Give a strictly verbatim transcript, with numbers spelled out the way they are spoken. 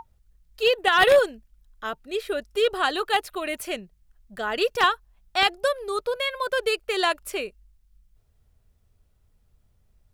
কি দারুণ! আপনি সত্যিই ভালো কাজ করেছেন। গাড়িটা একদম নতুনের মতো দেখতে লাগছে!